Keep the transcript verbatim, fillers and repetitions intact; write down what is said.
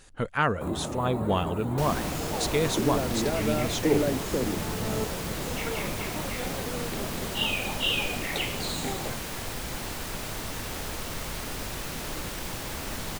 Her arrows fly wild and wide, scarce once leaving a straw.